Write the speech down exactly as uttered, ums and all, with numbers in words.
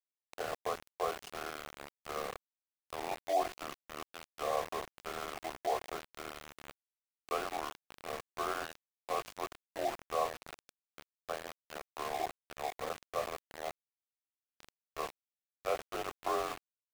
and like places, uh, the little boy did a really good job up there with what they did. They were uh, very much looking forward to Dominic playing Jim Crow, you know, that kind of thing. So that's been approved.